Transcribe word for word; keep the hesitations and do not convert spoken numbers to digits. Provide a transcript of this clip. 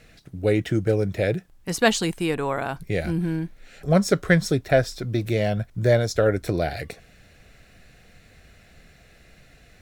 way too Bill and Ted. Especially Theodora. Yeah. Mm-hmm. Once the princely test began, then it started to lag.